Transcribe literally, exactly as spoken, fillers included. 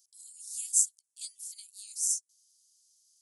Oh, yes, of infinite use.